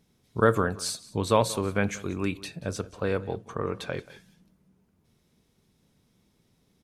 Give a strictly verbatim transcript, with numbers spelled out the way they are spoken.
Reverence was also eventually leaked as a playable prototype.